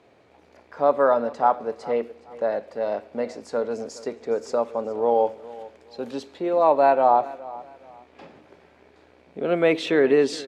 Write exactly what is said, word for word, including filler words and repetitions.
cover on the top of the tape that uh, makes it so it doesn't stick to itself on the roll. So just peel all that off. You want to make sure it is